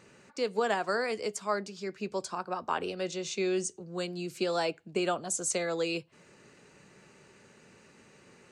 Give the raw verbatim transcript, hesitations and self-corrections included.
whatever. It's hard to hear people talk about body image issues when you feel like they don't necessarily